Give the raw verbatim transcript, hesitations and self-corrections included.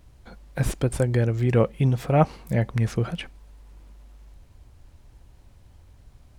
S P C Gerviro Infra, jak mnie słychać?